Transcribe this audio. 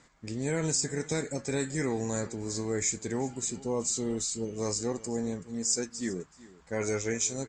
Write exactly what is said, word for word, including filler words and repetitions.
Генеральный секретарь отреагировал на эту вызывающую тревогу ситуацию с развертыванием инициативы «Каждая женщина